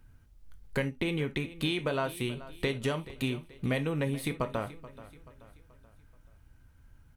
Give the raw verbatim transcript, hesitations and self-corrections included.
Continuity ਕੀ ਬਲਾ ਸੀ ਤੇ jump ਕੀ, ਮੈਨੂੰ ਨਹੀਂ ਸੀ ਪਤਾ.